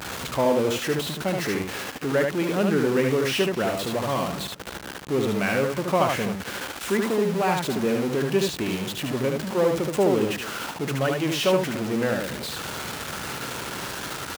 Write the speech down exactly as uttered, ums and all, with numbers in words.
call those strips of country directly under the regular ship routes of the Hans, who as a matter of precaution frequently blasted them with their disc beams to prevent the growth of foliage which might give shelter to the Americans.